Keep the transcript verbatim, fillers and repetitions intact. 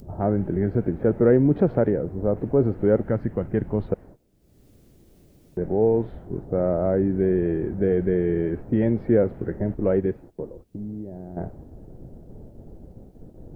Ajá, de inteligencia artificial, pero hay muchas áreas, o sea, tú puedes estudiar casi cualquier cosa. De voz, o sea, hay de, de, de ciencias, por ejemplo, hay de psicología,